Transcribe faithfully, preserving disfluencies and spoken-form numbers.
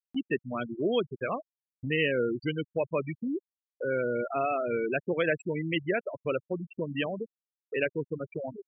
peut-être moins gros, et cetera. Mais euh, je ne crois pas du tout euh, à euh, la corrélation immédiate entre la production de viande et la consommation en eau.